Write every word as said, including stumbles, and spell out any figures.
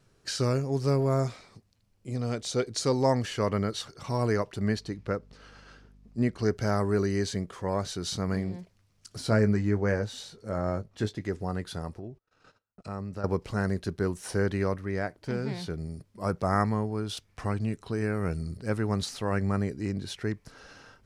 So, although, uh, you know, it's a, it's a long shot and it's highly optimistic, but nuclear power really is in crisis. I mean, mm. say in the U S, uh, just to give one example, um, they were planning to build thirty-odd reactors, mm-hmm. and Obama was pro-nuclear and everyone's throwing money at the industry.